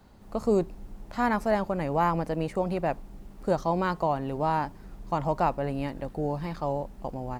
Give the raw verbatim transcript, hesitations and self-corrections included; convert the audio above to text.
ก็คือถ้านักแสดงคนไหนว่างมันจะมีช่วงที่แบบเผื่อเขามาก่อนหรือว่าก่อนเขากลับอะไรเงี้ยเดี๋ยวกูให้เขาออกมาวัด